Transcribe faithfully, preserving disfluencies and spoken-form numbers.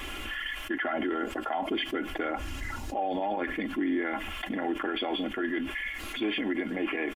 you're trying to uh, accomplish. But uh, all in all, I think we, uh, you know, we put ourselves in a pretty good position. We didn't make a